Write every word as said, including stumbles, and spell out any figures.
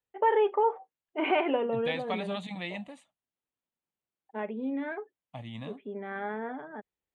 Está rico. El olor Entonces, lo ¿cuáles son los ingredientes? Harina, Harina, refinada,